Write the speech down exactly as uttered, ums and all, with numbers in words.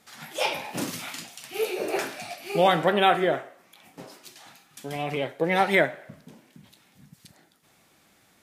Lauren, bring it out here. Bring it out here. Bring it out here.